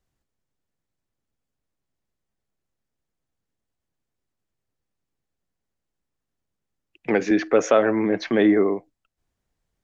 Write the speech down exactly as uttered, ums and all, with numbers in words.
Mas diz que passavas momentos meio,